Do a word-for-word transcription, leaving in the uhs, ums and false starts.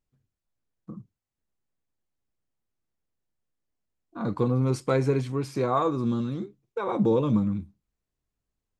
Ah, quando os meus pais eram divorciados, mano, nem dava bola, mano.